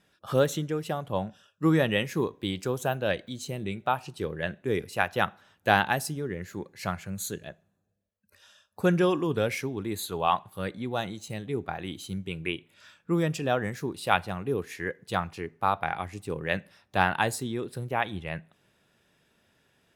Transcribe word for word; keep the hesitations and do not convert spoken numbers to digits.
和新周相同，入院人数比周三的一千零八十九人略有下降，但 I C U 人数上升四人。昆州录得十五例死亡和一万一千六百例新病例，入院治疗人数下降六十，降至八百二十九人，但 I C U 增加一人。